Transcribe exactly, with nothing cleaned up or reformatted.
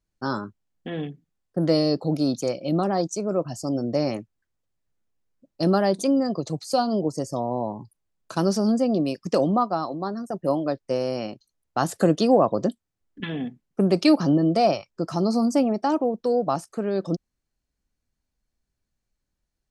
응, 근데 거기 이제 엠알아이 찍으러 갔었는데, 엠알아이 찍는 그 접수하는 곳에서 간호사 선생님이, 그때 엄마가, 엄마는 항상 병원 갈 때 마스크를 끼고 가거든? 응. 근데 끼고 갔는데, 그 간호사 선생님이 따로 또 마스크를